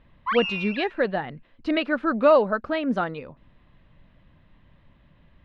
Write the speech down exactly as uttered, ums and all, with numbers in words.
What did you give her then, to make her forgo her claims on you?